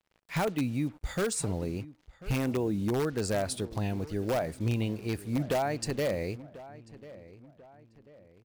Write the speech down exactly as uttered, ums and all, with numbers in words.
how do you personally handle your disaster plan with your wife? Meaning, if you die today,